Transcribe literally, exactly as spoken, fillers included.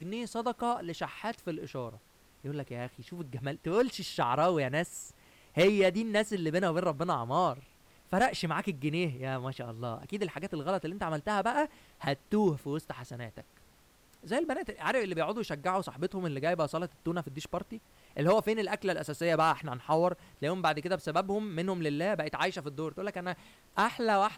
جنيه صدقه لشحات في الاشاره. يقول لك يا اخي شوف الجمال، تقولش الشعراوي يا ناس، هي دي الناس اللي بينها وبين ربنا عمار. فرقش معاك الجنيه يا ما شاء الله، اكيد الحاجات الغلط اللي انت عملتها بقى هتوه في وسط حسناتك. زي البنات عارف اللي بيقعدوا يشجعوا صاحبتهم اللي جايبه صاله التونه في الديش بارتي، اللي هو فين الاكله الاساسيه بقى، احنا هنحور، تلاقيهم بعد كده بسببهم منهم لله بقت عايشه في الدور، تقول لك انا احلى واحده